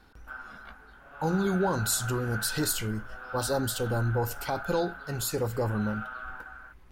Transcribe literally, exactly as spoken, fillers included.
Only once during its history was Amsterdam both capital and seat of government.